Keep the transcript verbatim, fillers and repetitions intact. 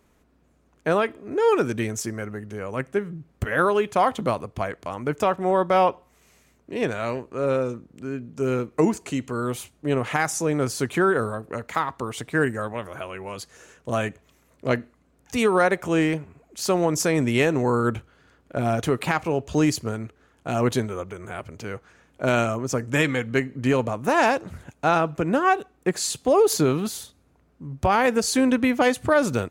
And, like, no one at the D N C made a big deal. Like, they've barely talked about the pipe bomb. They've talked more about, you know, uh, the the Oath Keepers, you know, hassling a security or a, a cop or security guard, whatever the hell he was. Like, like theoretically, someone saying the N-word uh, to a Capitol policeman, uh, which ended up didn't happen too. Uh, it's like they made a big deal about that, uh, but not explosives by the soon-to-be vice president.